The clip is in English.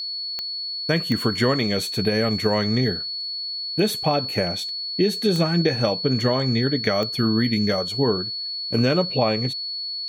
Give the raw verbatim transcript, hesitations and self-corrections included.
Thank you for joining us today on Drawing Near. This podcast is designed to help in drawing near to God through reading God's Word and then applying it.